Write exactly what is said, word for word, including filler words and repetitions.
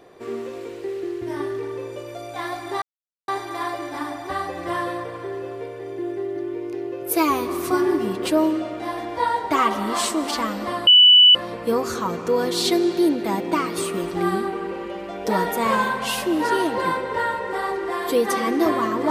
在风雨中，大梨树上有好多生病的大雪梨，躲在树叶里。嘴馋的娃娃